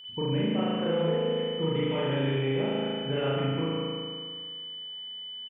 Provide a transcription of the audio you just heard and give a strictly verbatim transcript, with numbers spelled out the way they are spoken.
Foot नहीं पास करोगे तो डिफॉल्ट वैल्यू लेगा। अगर आप इनपुट